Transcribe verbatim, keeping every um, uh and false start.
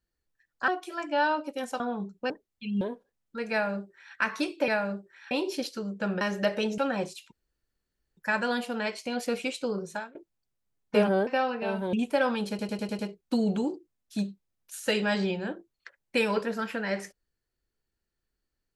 Ah, que legal que tem essa opção. Legal. Legal. Aqui tem, ó, tem X-tudo também, mas depende da lanchonete. Tipo, cada lanchonete tem o seu X-tudo, sabe? Tem um- Aham, Legal, legal. aham. Literalmente é tê- tê- tê- tê- tê- tudo que você imagina. Tem outras lanchonetes